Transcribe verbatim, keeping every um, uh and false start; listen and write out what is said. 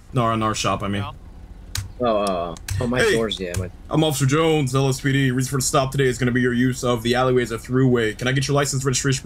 No, on our shop, I mean. Oh, uh, oh, my hey, doors, yeah. My... I'm Officer Jones, L S P D. Reason for the stop today is going to be your use of the alleyways as a throughway. Can I get your license registration?